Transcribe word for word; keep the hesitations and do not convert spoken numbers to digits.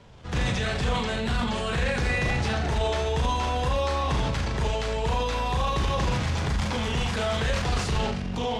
Yo me enamoré de ella, oh, oh, oh, oh, oh, como nunca me pasó.